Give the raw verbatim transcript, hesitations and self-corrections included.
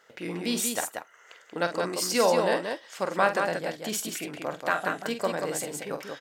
più in vista. Una commissione formata dagli artisti più importanti, come ad esempio